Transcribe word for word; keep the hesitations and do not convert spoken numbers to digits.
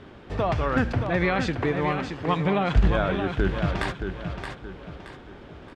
Sorry. Maybe I should be the one, one below. Yeah, you should. Yeah, you should.